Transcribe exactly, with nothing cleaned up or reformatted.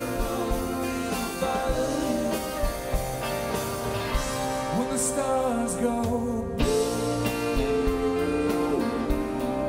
When the stars go